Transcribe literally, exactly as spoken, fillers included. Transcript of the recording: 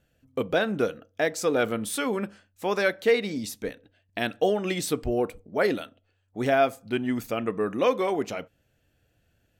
Abandon X eleven soon for their K D E spin and only support Wayland. We have the new Thunderbird logo, which I